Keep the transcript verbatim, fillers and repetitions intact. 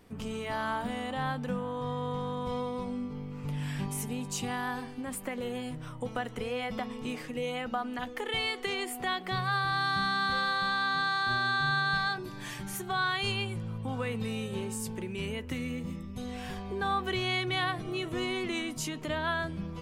Я аэродром. Свеча на столе у портрета и хлебом накрытый стакан. Свои у войны есть приметы, но время не вылечит ран.